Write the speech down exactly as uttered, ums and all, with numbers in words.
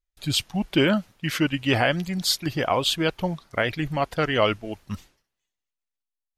Dispute, die für die geheimdienstliche Auswertung reichlich Material boten.